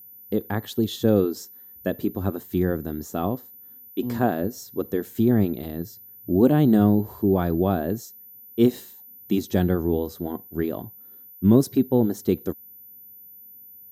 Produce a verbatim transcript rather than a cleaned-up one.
it actually shows that people have a fear of themselves because mm. what they're fearing is, would I know who I was if these gender rules weren't real? Most people mistake the